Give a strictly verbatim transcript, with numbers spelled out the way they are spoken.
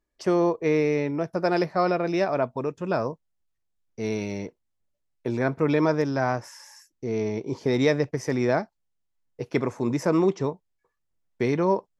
hecho, eh, no está tan alejado de la realidad. Ahora, por otro lado, eh, el gran problema de las eh, ingenierías de especialidad es que profundizan mucho, pero